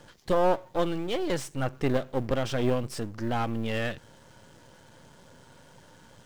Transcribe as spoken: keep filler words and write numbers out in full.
to on nie jest na tyle obrażający dla mnie,